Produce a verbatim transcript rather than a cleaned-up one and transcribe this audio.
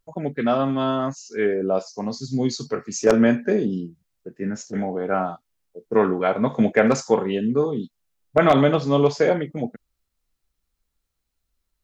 como que nada más eh, las conoces muy superficialmente y te tienes que mover a otro lugar, ¿no? Como que andas corriendo y, bueno, al menos no lo sé, a mí como que